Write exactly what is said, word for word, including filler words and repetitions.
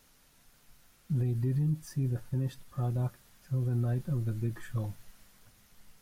They didn't see the finished product till the night of the big show.